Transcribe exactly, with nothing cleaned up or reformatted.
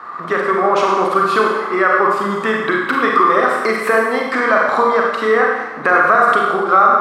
Une carte branche en construction et à proximité de tous les commerces, et ça n'est que la première pierre d'un vaste programme